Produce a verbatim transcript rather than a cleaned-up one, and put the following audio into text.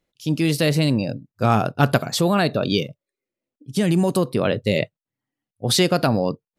緊急事態宣言があったからしょうがないとはいえ、いきなりリモートって言われて、教え方も